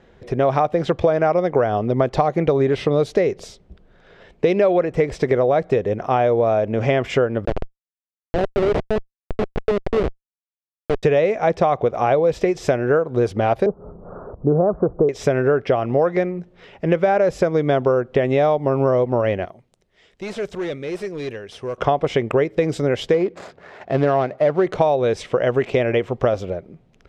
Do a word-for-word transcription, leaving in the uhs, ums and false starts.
to know how things are playing out on the ground than by talking to leaders from those states. They know what it takes to get elected in Iowa, New Hampshire, and Nevada. Today, I talk with Iowa State Senator Liz Mathis, New Hampshire State Senator John Morgan, and Nevada Assembly Member Danielle Monroe Moreno. These are three amazing leaders who are accomplishing great things in their state, and they're on every call list for every candidate for president.